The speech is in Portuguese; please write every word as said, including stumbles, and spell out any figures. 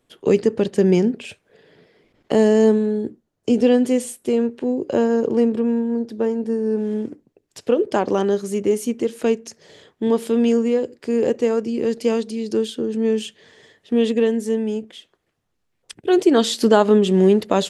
oito apartamentos. Ahm, e durante esse tempo, ah, lembro-me muito bem de, de pronto, estar lá na residência e ter feito uma família que até, ao dia, até aos dias de hoje são os meus, os meus grandes amigos. Pronto, e nós estudávamos muito para as